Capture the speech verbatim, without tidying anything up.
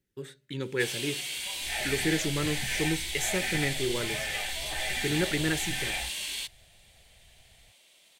y no puede salir. Los seres humanos somos exactamente iguales. En una primera cita,